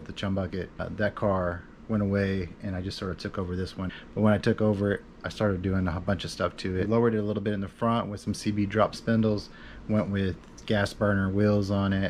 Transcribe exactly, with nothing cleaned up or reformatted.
the Chum Bucket. Uh, that car went away and I just sort of took over this one. But when I took over it, I started doing a bunch of stuff to it. Lowered it a little bit in the front with some C B drop spindles, went with gas burner wheels on it,